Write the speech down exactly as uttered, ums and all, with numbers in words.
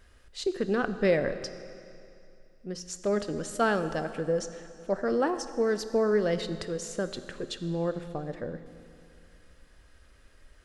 She could not bear it. Missus Thornton was silent after this, for her last words bore relation to a subject which mortified her.